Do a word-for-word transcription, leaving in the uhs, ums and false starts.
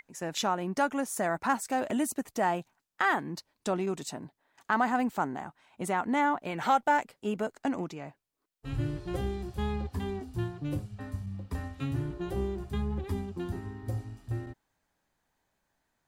of Charlene Douglas, Sarah Pascoe, Elizabeth Day and Dolly Alderton. Am I Having Fun Now? Is out now in hardback, ebook and audio.